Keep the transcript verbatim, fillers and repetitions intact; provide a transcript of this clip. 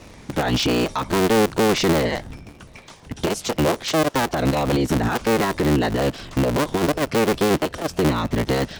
Branche අඛණ්ඩ උද්ඝෝෂණ test ලෝක ශාන්තා තරඟාවලිය සඳහා ක්‍රීඩා කරන ලද නව හොඳ ක්‍රීඩකයන් එක්රැස් දෙන අතරට